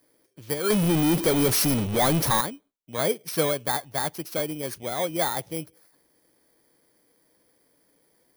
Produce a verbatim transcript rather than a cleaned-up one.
very unique that we have seen one time, right? So that that's exciting as well. Yeah, I think